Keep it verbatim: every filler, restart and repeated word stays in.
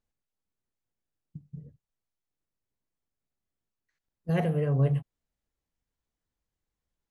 Claro, pero bueno.